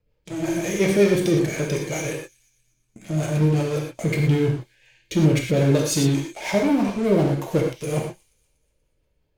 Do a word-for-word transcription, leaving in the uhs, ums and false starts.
if, if they've got it, they've got it. Uh, I don't know that I can do too much better. Let's see. How do I, how do I want to equip, though?